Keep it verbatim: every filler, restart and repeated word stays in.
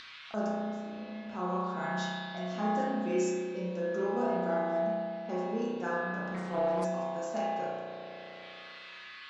A power crunch and heightened risk in the global environment have weighed down the performance of the sector.